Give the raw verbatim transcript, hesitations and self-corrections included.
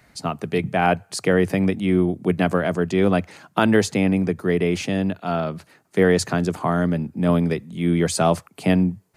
It's not the big, bad, scary thing that you would never, ever do. Like understanding the gradation of various kinds of harm and knowing that you yourself can